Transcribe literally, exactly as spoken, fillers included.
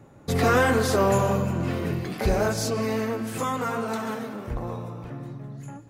Kind of song, got some in from our line.